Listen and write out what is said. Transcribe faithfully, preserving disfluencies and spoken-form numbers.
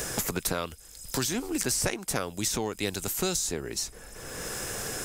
for the town, presumably the same town we saw at the end of the first series.